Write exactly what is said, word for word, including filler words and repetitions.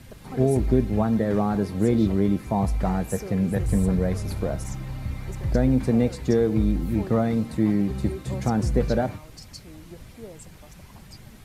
All good one-day riders, really, really fast guys that can that can win races for us. Going into next year, we, we're growing to, to, to try and step it up.